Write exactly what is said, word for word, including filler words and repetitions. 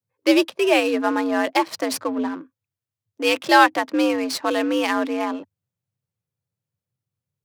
Det viktiga är ju vad man gör efter skolan. Det är klart att Meiwis håller med Auriel.